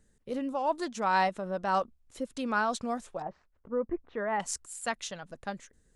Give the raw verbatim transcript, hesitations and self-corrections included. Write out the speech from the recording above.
It involved a drive of about fifty miles northwest through a picturesque section of the country.